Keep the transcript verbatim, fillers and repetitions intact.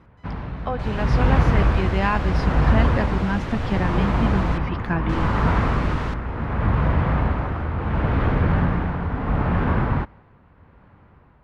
Oggi la sola siepe d'Ave sul Feld è rimasta chiaramente identificabile.